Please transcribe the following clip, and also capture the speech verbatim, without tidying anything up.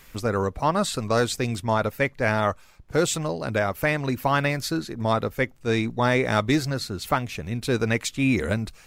that are upon us, and those things might affect our personal and our family finances. It might affect the way our businesses function into the next year. And